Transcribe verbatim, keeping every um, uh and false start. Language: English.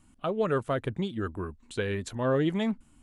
I wonder if I could meet your group, say tomorrow evening?